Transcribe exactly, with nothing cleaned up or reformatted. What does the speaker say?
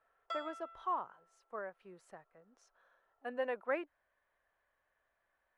There was a pause for a few seconds, and then a great